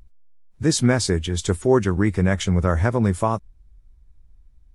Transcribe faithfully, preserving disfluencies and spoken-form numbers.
This message is to forge a reconnection with our Heavenly Father.